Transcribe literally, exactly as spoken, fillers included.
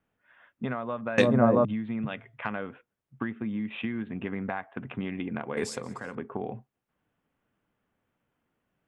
You know, I love that, you know, I love using like kind of briefly used shoes and giving back to the community in that way. It's so incredibly cool.